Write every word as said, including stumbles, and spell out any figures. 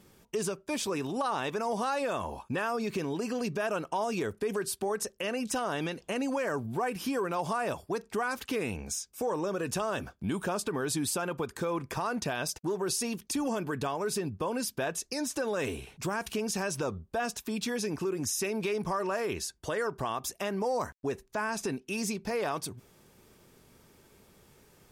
is officially live in Ohio. Now you can legally bet on all your favorite sports anytime and anywhere right here in Ohio with DraftKings. For a limited time, new customers who sign up with code CONTEST will receive two hundred dollars in bonus bets instantly. DraftKings has the best features, including same-game parlays, player props, and more with fast and easy payouts